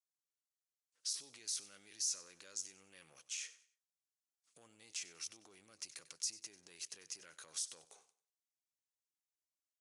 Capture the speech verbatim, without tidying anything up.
Sluge su namirisale gazdinu nemoć. On neće još dugo imati kapacitet da ih tretira kao stoku.